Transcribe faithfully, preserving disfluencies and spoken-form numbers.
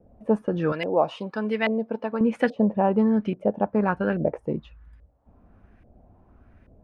In questa stagione Washington divenne protagonista centrale di una notizia trapelata dal backstage.